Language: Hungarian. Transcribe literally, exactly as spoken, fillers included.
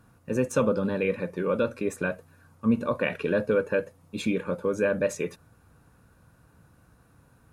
Ez egy szabadon elérhető adatkészlet, amit akárki letölthet, és írhat hozzá beszéd.